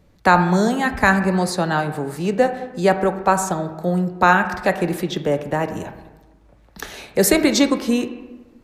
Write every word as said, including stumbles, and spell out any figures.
Tamanha a carga emocional envolvida e a preocupação com o impacto que aquele feedback daria. Eu sempre digo que